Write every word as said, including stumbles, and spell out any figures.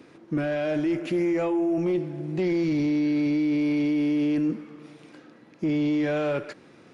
مالك يوم الدين إياك